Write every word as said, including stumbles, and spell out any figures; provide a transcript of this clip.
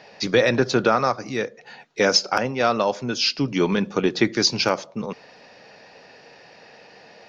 Sie beendete danach ihr erst ein Jahr laufendes Studium in Politikwissenschaften und